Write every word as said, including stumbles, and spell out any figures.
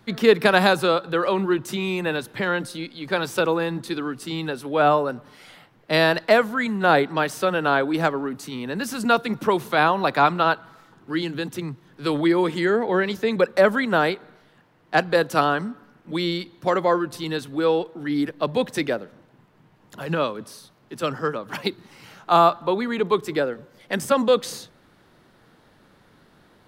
Every kid kind of has a, their own routine, and as parents, you, you kind of settle into the routine as well. And, and every night, my son and I, we have a routine. And this is nothing profound, like I'm not reinventing the wheel here or anything, but every night at bedtime, we, part of our routine is we'll read a book together. I know, it's, it's unheard of, right? Uh, but we read a book together. And some books